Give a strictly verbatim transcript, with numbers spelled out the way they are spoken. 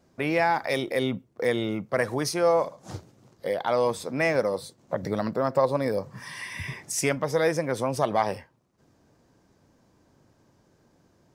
El, el, el prejuicio eh, a los negros, particularmente en Estados Unidos, siempre se le dicen que son salvajes.